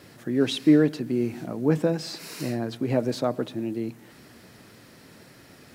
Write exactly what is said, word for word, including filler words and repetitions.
for your Spirit to be uh, with us as we have this opportunity